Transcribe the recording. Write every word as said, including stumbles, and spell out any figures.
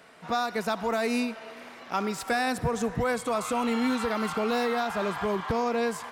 que está por ahí, a mis fans, por supuesto, a Sony Music, a mis colegas, a los productores.